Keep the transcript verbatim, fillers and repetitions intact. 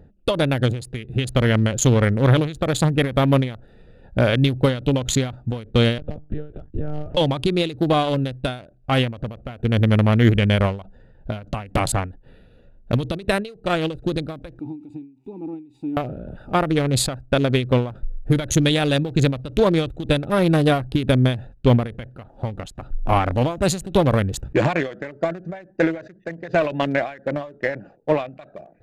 todennäköisesti historiamme suurin. Urheiluhistoriassahan kirjataan monia äh, niukkoja tuloksia, voittoja ja tappioita. Ja omakin mielikuva on, että aiemmat ovat päättyneet nimenomaan yhden erolla äh, tai tasan. Ja, mutta mitään niukkaa ei ole kuitenkaan Pekka Honkasen tuomaroinnissa ja arvioinnissa tällä viikolla. Hyväksymme jälleen mukisematta tuomiot kuten aina ja kiitämme tuomari Pekka Honkasta arvovaltaisesta tuomaroinnista. Ja harjoitelkaa nyt väittelyä sitten kesälomanne aikana oikein olan takaa.